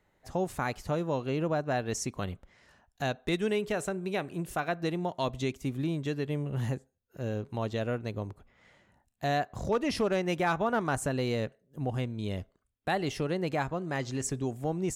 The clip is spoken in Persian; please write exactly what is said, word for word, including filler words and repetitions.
تا فکت های واقعی رو باید بررسی کنیم بدون اینکه اصلا میگم این فقط داریم ما ابجکتیولی اینجا داریم ماجرا رو نگاه میکنیم. خود شورای نگهبان هم مسئله مهمیه. بله شورای نگهبان مجلس دوم نیست